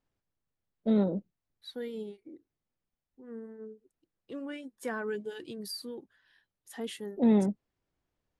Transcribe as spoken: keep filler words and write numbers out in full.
嗯所以嗯，因为家人的因素才选。嗯。